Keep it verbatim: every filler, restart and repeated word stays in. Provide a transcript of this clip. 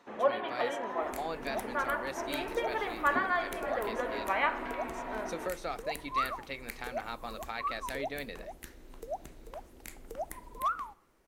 얼음이 갈리는 거야. All investments are risky, especially in the market. So first off, thank you, Dan, for taking the time to hop on the podcast. How are you doing today?